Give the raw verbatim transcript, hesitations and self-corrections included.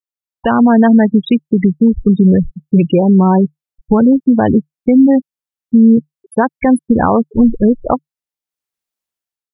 da mal nach einer Geschichte gesucht und die möchte ich dir gern mal vorlesen, weil ich finde, die sagt ganz viel aus und ist auch